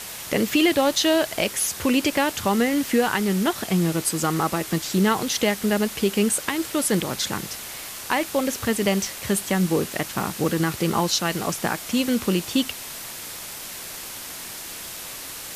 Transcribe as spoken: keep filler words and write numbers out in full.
Denn viele deutsche Ex-Politiker trommeln für eine noch engere Zusammenarbeit mit China und stärken damit Pekings Einfluss in Deutschland. Altbundespräsident Christian Wulff etwa wurde nach dem Ausscheiden aus der aktiven Politik